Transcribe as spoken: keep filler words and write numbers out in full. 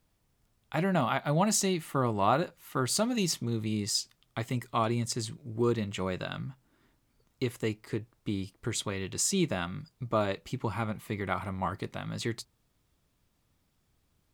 I don't know. I, I want to say for a lot, of, for some of these movies, I think audiences would enjoy them if they could be persuaded to see them, but people haven't figured out how to market them. As you're, t-